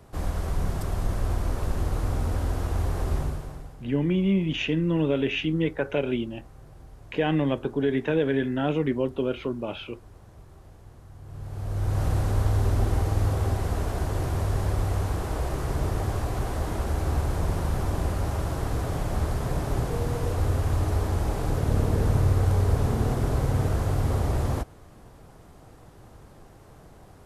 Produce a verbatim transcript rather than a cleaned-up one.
Gli ominidi discendono dalle scimmie catarrine, che hanno la peculiarità di avere il naso rivolto verso il basso.